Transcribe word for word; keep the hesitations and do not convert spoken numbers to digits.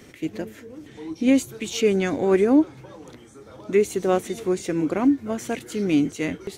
бисквитов. Есть печенье Орео, двести двадцать восемь грамм в ассортименте.